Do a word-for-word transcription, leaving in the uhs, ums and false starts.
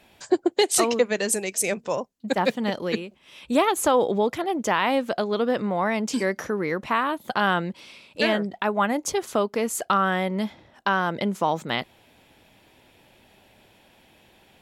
to oh, give it as an example. Definitely. Yeah. So we'll kind of dive a little bit more into your career path. Um, sure. And I wanted to focus on um, involvement.